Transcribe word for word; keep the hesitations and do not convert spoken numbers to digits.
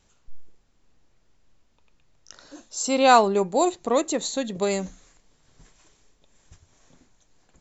сериал любовь против судьбы